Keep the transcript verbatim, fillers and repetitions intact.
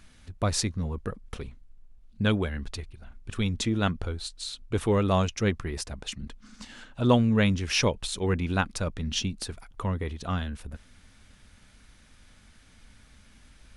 bicycle abruptly, nowhere in particular, between two lampposts before a large drapery establishment, a long range of shops already lapped up in sheets of corrugated iron for them.